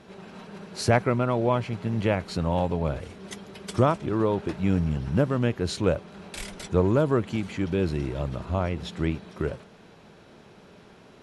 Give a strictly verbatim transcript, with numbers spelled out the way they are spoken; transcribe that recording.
Sacramento, Washington, Jackson all the way. Drop your rope at Union. Never make a slip. The lever keeps you busy on the Hyde Street Grip.